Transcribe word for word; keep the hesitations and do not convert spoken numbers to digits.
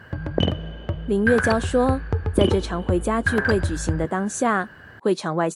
林月娇说，在这场回家聚会举行的当下，会场外